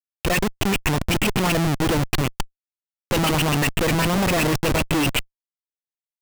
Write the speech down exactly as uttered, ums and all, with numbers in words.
Radičmi a například budoucnost. Pomáháme firmám realizovat jejich